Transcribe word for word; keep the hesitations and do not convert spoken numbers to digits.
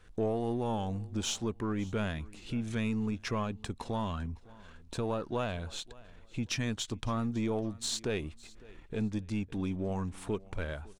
All along the slippery bank he vainly tried to climb, till at last he chanced upon the old stake and the deeply worn footpath.